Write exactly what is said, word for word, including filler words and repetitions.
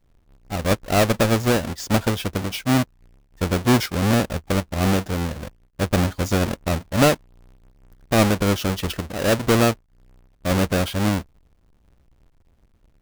האבטר הזה, אני אשמח על זה שאתם רושמים, תוודאו שהוא עונה על כל הפרמטרים האלה. עוד פעם אני חוזר לפעם אחרונה. הפרמטר הראשון שיש לו בעיה גדולה, הפרמטר השני